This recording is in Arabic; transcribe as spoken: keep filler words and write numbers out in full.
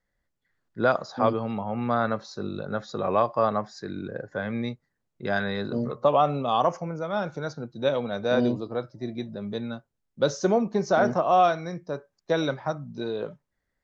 لا، اصحابي مم. هم هم نفس ال... نفس العلاقه، نفس ال... فاهمني يعني. مم. طبعا اعرفهم من زمان، في ناس من ابتدائي ومن اعدادي، مم. وذكريات كتير جدا بينا. بس ممكن مم. ساعتها اه ان انت تكلم حد